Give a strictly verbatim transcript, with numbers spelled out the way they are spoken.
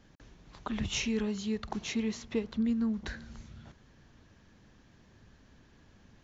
включи розетку через пять минут